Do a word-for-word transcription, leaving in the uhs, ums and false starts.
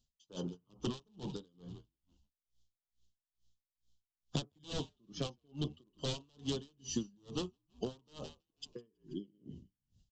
Hatırladın mı o dönemi? Ha, playoff'tur, şampiyonluktur. Puanlar geriye düşürülüyordu. Orada işte